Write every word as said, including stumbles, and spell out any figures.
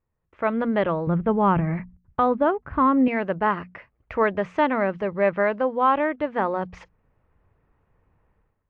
from the middle of the water. Although calm near the back, toward the center of the river, the water develops